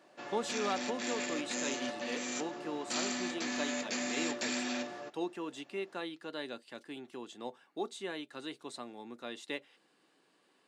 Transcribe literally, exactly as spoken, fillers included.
今週は東京都医師会理事で東京産婦人科医会名誉会長、東京慈恵会医科大学客員教授の落合和彦さんをお迎えして